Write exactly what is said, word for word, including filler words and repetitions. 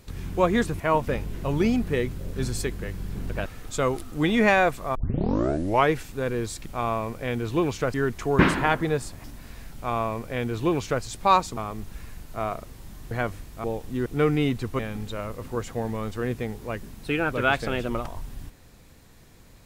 Well, here's the hell thing. A lean pig is a sick pig. Okay. So when you have a wife that is um, and is little stressed, geared towards happiness um, and as little stress as possible, um, uh, you have uh, well, you no need to put in, uh, of course, hormones or anything like. So you don't have like to vaccinate them at all.